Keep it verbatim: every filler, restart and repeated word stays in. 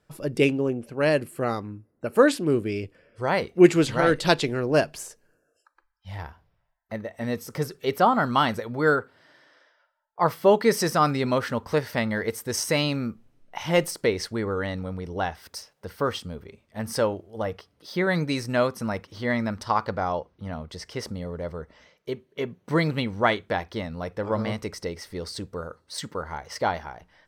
a dangling thread from the first movie, right? Which was her right. touching her lips. Yeah, and and it's because it's on our minds. We're our focus is on the emotional cliffhanger. It's the same headspace we were in when we left the first movie, and so like hearing these notes and like hearing them talk about, you know, just kiss me or whatever. It it brings me right back in. Like the romantic uh-huh. stakes feel super super high, sky high.